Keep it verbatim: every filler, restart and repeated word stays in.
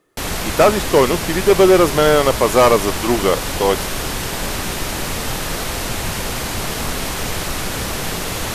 И тази стойност или да бъде разменена на пазара за друга, т.е.